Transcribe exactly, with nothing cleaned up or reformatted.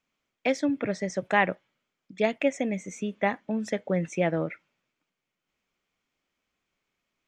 Es un proceso caro, ya que se necesita un secuenciador.